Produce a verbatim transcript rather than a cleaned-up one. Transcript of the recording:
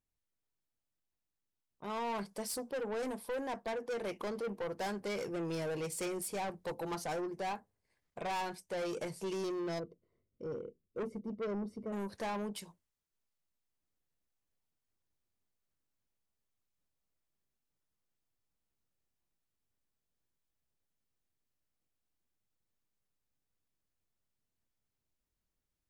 Oh, está súper bueno. Fue una parte recontra importante de mi adolescencia, un poco más adulta. Rammstein, Slipknot, eh, ese tipo de música me gustaba mucho.